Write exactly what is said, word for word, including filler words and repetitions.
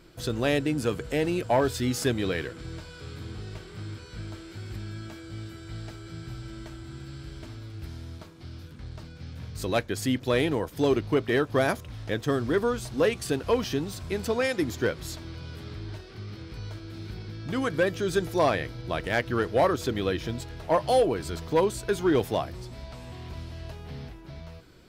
and landings of any R C simulator. Select a seaplane or float-equipped aircraft and turn rivers, lakes, and oceans into landing strips. New adventures in flying, like accurate water simulations, are always as close as real flights.